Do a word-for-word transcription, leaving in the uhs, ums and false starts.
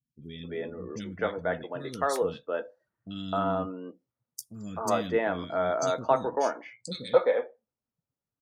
and we're jumping back to Wendy Carlos, but um, oh damn, uh, uh, Clockwork Orange. Okay. okay.